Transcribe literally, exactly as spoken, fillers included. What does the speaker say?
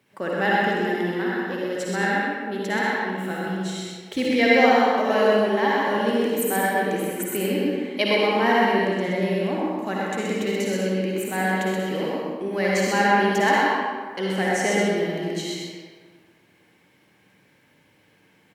kod mar piny mangima e ng'wech mar mita aluf abich. Kipyegon ogoyo mula e Olympics mar twenty sixteen e boma mar Rio de Janeiro kod twenty twenty Olympics mar Tokyo ng'wech mar mita aluf achiel mia abich.